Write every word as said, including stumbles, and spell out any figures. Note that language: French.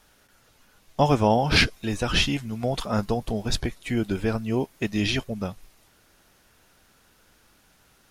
En revanche, les archives nous montrent un Danton respectueux de Vergniaud et des Girondins.